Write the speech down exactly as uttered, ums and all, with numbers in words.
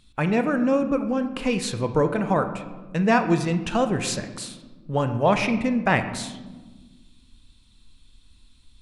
I never knowed but one case of a broken heart, and that was in t'other sex, one Washington Banks.